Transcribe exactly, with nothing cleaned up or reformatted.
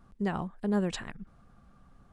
No, another time.